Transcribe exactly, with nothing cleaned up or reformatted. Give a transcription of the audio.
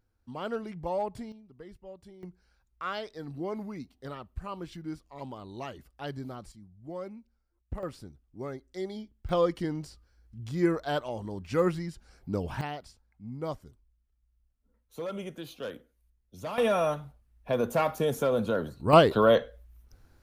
minor league ball team, the baseball team, I, in one week, and I promise you this on my life, I did not see one person wearing any Pelicans gear at all. No jerseys, no hats, nothing. So let me get this straight. Zion had a top ten selling jersey. Right. Correct?